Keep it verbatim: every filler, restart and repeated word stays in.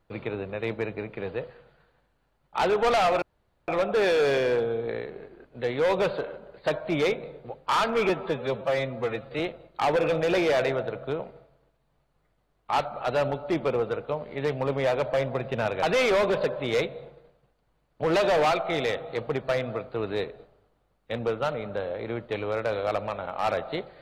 இருக்கிறது, நிறைய பேருக்கு இருக்கிறது. அதுபோல அவர் வந்து இந்த யோக சக்தியை ஆன்மீகத்துக்கு பயன்படுத்தி அவர்கள் நிலையை அடைவதற்கும் அதை முக்தி பெறுவதற்கும் இதை முழுமையாக பயன்படுத்தினார்கள். அதே யோக சக்தியை உலக வாழ்க்கையிலே எப்படி பயன்படுத்துவது என்பதுதான் இந்த இருபத்தி ஏழு வருட காலமான ஆராய்ச்சி.